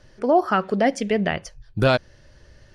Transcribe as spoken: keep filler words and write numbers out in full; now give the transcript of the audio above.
Плохо, а куда тебе дать? Да.